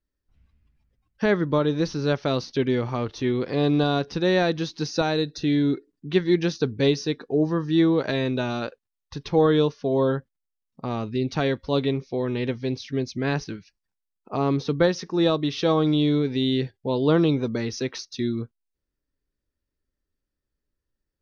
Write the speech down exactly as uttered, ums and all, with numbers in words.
Hey everybody, this is F L Studio How To, and uh, today I just decided to give you just a basic overview and uh, tutorial for uh, the entire plugin for Native Instruments Massive. Um, so basically I'll be showing you the, well, learning the basics to